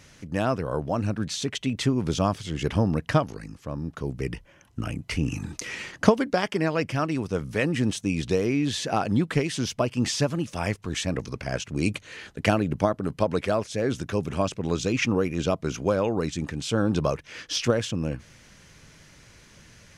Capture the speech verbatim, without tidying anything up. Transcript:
Now there are one hundred sixty-two of his officers at home recovering from COVID nineteen. COVID back in L A County with a vengeance these days. Uh, new cases spiking seventy-five percent over the past week. The County Department of Public Health says the COVID hospitalization rate is up as well, raising concerns about stress on the